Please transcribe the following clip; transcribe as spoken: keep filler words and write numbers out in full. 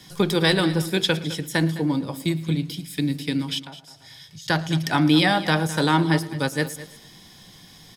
kulturelle und das wirtschaftliche Zentrum und auch viel Politik findet hier noch statt. Die Stadt liegt am Meer, Dar es Salaam heißt übersetzt